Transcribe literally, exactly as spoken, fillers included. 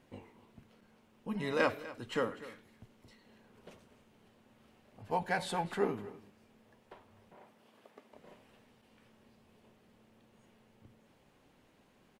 when you left the church. Folk, that's so true.